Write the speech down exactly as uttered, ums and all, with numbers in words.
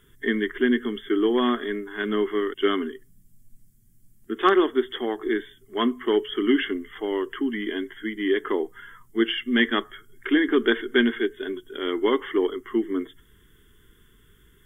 in the Klinikum Siloa in Hanover, Germany. The title of this talk is One Probe Solution for two D and three D Echo, which make up clinical benefits and uh, workflow improvements